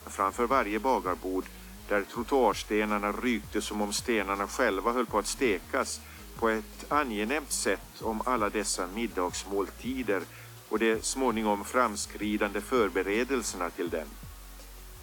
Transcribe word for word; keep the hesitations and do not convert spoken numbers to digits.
framför varje bagarbord där trottoarstenarna rykte som om stenarna själva höll på att stekas på ett angenämt sätt om alla dessa middagsmåltider och de småningom framskridande förberedelserna till den.